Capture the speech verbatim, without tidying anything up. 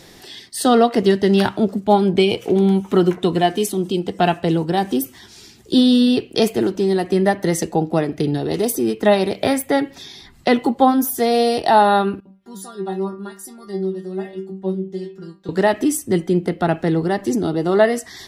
Solo que yo tenía un cupón de un producto gratis, un tinte para pelo gratis. Y este lo tiene en la tienda trece con cuarenta y nueve. Decidí traer este. El cupón se um, puso el valor máximo de nueve dólares. El cupón del producto gratis, del tinte para pelo gratis, nueve dólares.